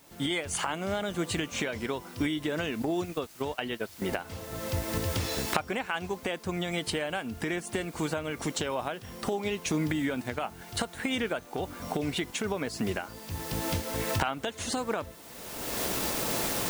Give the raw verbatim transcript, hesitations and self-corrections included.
이에 상응하는 조치를 취하기로 의견을 모은 것으로 알려졌습니다. 박근혜 한국 대통령이 제안한 드레스덴 구상을 구체화할 통일준비위원회가 첫 회의를 갖고 공식 출범했습니다. 다음 달 추석을 앞